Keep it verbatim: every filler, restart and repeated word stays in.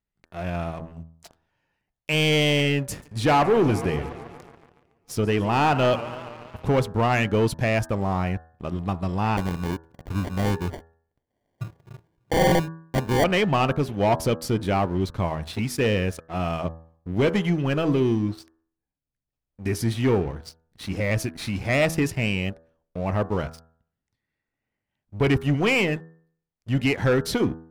Um, and Ja Rule is there. So they line up. Of course, Brian goes past the line. The, the line in murder. A girl named Monica walks up to Ja Rule's car and she says, uh, whether you win or lose, this is yours. She has it. She has his hand on her breast. But if you win, you get her too.